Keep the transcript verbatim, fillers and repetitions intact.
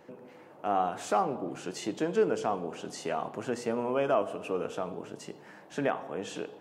啊、呃，上古时期真正的上古时期啊，不是邪门歪道所说的上古时期，是两回事。